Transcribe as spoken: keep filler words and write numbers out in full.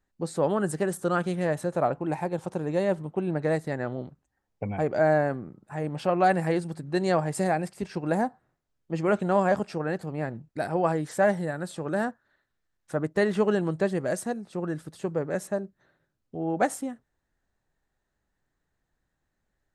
بص، هو عموما الذكاء الاصطناعي كده كده هيسيطر على كل حاجه الفتره اللي جايه في كل المجالات يعني عموما. تمام. هيبقى هي ما شاء الله يعني هيظبط الدنيا وهيسهل على ناس كتير شغلها. مش بقولك ان هو هياخد شغلانتهم يعني، لا هو هيسهل على الناس شغلها. فبالتالي شغل المونتاج هيبقى اسهل، شغل الفوتوشوب هيبقى اسهل، وبس يعني.